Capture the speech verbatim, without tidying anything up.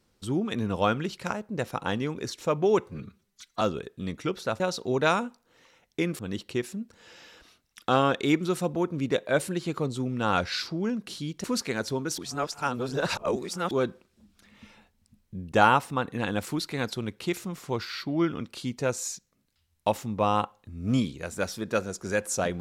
Konsum in den Räumlichkeiten der Vereinigung ist verboten. Also in den Clubs darf das oder in nicht kiffen. Äh, ebenso verboten wie der öffentliche Konsum nahe Schulen, Kita, Fußgängerzonen bis darf man in einer Fußgängerzone kiffen, vor Schulen und Kitas offenbar nie. Das, das wird das, das Gesetz zeigen.